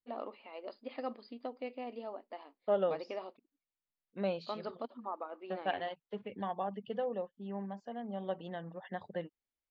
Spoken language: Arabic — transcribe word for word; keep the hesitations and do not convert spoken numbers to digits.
لا روحي عادي، اصل دي حاجة بسيطة وكده كده ليها وقتها. وبعد خلاص كده هطلع، ماشي خلاص. فنظبطها مع بعضينا اتفقنا يعني. نتفق مع بعض كده، ولو في يوم مثلا يلا بينا نروح ناخد